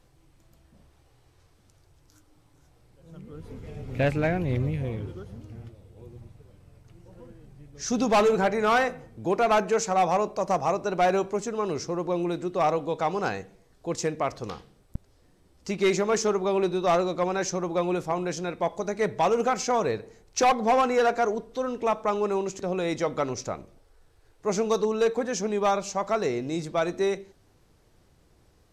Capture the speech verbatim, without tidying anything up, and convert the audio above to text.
Flash লাগান এমনি হয়ে গেল। শুধু বালুর ঘাটি নয়, গোটা রাজ্য, সারা ভারত তথা ভারতের বাইরেও প্রচুর মানুষ সৌরভ গাঙ্গুলির দ্রুত আরোগ্য কামনায় করছেন প্রার্থনা। ঠিক এই সময় সৌরভ গাঙ্গুলির দ্রুত আরোগ্য কামনায় সৌরভ গাঙ্গুলি ফাউন্ডেশনের পক্ষ থেকে বালুরঘাট শহরের চক ভবানী এলাকার উত্তরণ ক্লাব প্রাঙ্গণে অনুষ্ঠিত হলো এই যজ্ঞানুষ্ঠান। প্রসঙ্গত উল্লেখ্য যে শনিবার সকালে নিজ বাড়িতে